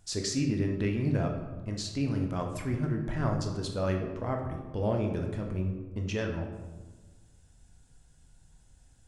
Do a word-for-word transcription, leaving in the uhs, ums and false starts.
succeeded in digging it up and stealing about three hundred pounds of this valuable property belonging to the company in general.